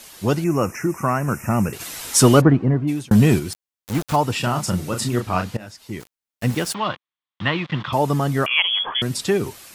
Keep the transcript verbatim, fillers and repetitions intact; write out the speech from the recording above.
Whether you love true crime or comedy, celebrity interviews or news, you call the shots on what's in your podcast queue. And guess what? Now you can call them on your too.